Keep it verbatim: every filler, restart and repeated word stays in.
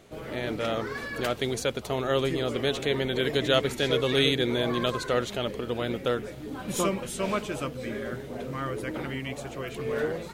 And, um, you know, I think we set the tone early. You know, the bench came in and did a good job, extended the lead, and then, you know, the starters kind of put it away in the third. So, so much is up in the air. Tomorrow, is that kind of a unique situation where